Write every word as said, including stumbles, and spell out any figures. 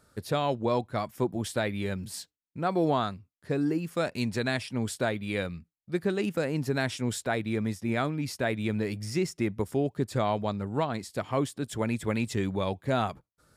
Qatar World Cup football stadiums. Number one. Khalifa International Stadium. The Khalifa International Stadium is the only stadium that existed before Qatar won the rights to host the twenty twenty-two World Cup.